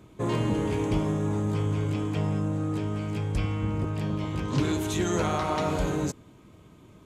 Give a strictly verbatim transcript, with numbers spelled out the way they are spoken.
Lift your eyes.